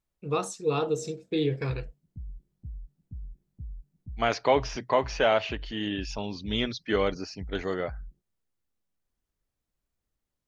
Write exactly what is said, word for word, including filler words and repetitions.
vacilada assim feia, cara. Mas qual que, você- qual que você acha que são os menos piores, assim, pra jogar?